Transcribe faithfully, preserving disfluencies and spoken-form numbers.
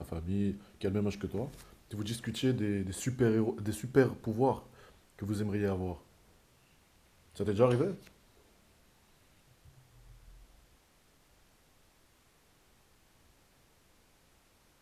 ta famille, qui a le même âge que toi, et vous discutiez des, des super héros, des super pouvoirs que vous aimeriez avoir. Ça t'est déjà arrivé?